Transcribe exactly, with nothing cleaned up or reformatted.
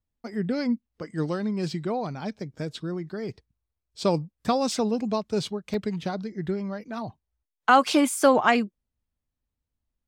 what you're doing, but you're learning as you go. And I think that's really great. So tell us a little about this work keeping job that you're doing right now. Okay, so I